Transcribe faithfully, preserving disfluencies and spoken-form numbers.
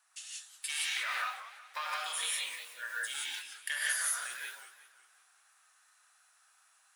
ਕੀ ਆ ਪਰ ਤੁਸੀਂ ਜੀ ਕਹਿ ਸਕਦੇ ਹੋ।